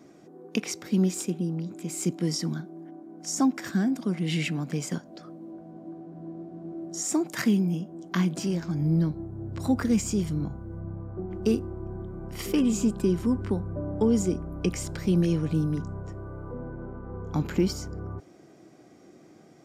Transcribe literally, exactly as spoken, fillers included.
exprimer ses limites et ses besoins sans craindre le jugement des autres. S'entraîner à dire non progressivement et félicitez-vous pour oser exprimer vos limites. En plus,